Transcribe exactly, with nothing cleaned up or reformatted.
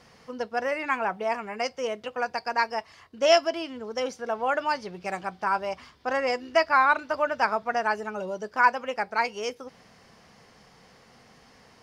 இந்த பிறரை நாங்கள் அப்படியாக நினைத்து ஏற்றுக்கொள்ளத்தக்கதாக தேவரின் உதவி செய்தல வேண்டுமா ஜெபிக்கிறேன் கர்த்தாவே. பிறர் எந்த காரணத்தை கொண்டு தகப்பட ராஜா நாங்கள் ஒதுக்காதபடி கர்த்தராகிய இயேசு